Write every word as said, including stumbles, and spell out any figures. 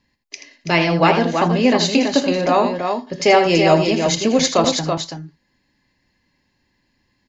By in oarder fan mear as fyftich euro betelje jo gjin ferstjoerskosten.